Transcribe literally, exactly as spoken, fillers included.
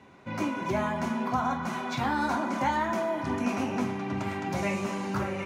阳光照大地，玫瑰